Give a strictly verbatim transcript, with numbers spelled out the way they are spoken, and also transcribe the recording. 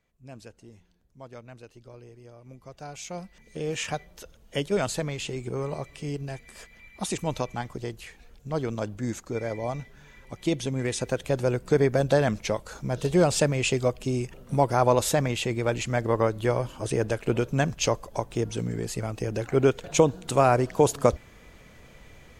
Nemzeti, Magyar Nemzeti Galéria munkatársa, és hát egy olyan személyiségről, akinek azt is mondhatnánk, hogy egy nagyon nagy bűvköre van a képzőművészetet kedvelők körében, de nem csak. Mert egy olyan személyiség, aki magával a személyiségével is megragadja az érdeklődőt, nem csak a képzőművész iránt érdeklődött. Csontváry Kostka